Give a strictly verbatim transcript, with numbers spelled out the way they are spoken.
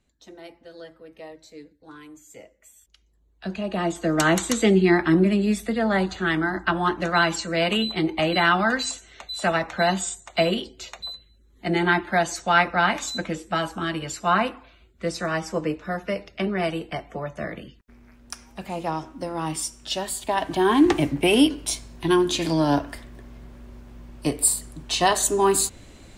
to make the liquid go to line six. Okay guys, the rice is in here. I'm gonna use the delay timer. I want the rice ready in eight hours. So I press eight, and then I press white rice because basmati is white. This rice will be perfect and ready at four thirty. Okay y'all, the rice just got done. It beeped, and I want you to look. It's just moist.